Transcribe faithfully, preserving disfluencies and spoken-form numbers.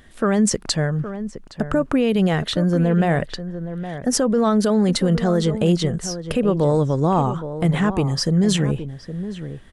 Forensic term, Forensic term. appropriating actions in their merit, merit, and so belongs only to intelligent agents, capable of a law, and happiness and misery.